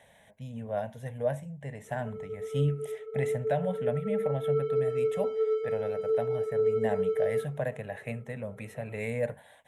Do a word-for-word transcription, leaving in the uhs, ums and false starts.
activa, entonces lo hace interesante y así presentamos la misma información que tú me has dicho, pero la tratamos de hacer dinámica. Eso es para que la gente lo empiece a leer